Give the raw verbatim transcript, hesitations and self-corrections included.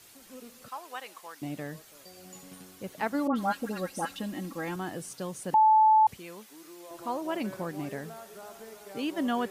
Call a wedding coordinator. If everyone left at the reception and Grandma is still sitting in the pew, call a wedding coordinator. They even know it's